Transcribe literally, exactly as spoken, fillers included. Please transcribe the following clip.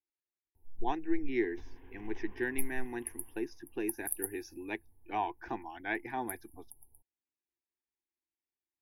Wandering Years, in which a journeyman went from place to place after his elect. Oh, come on! I, how am I supposed to?